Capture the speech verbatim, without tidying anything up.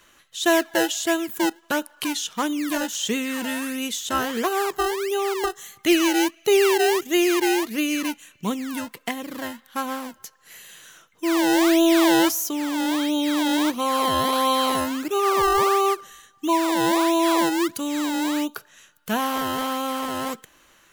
Söpösen futta kis hanja, sűrű is a lába nyoma, tiri, tiri, riri, riri, mondjuk erre hát. Hosszú hangra mondtuk, tehát